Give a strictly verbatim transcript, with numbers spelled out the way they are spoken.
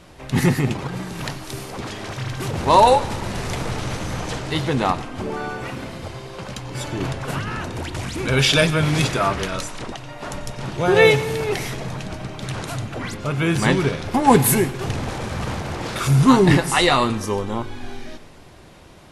Wow. Ich bin da. Ist gut. Wäre schlecht, wenn du nicht da wärst. Wait. Was willst mein du denn? Gut. Eier und so, ne?